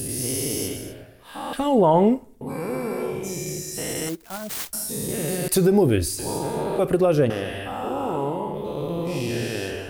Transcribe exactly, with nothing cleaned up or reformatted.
How long to the movies? Какое предложение?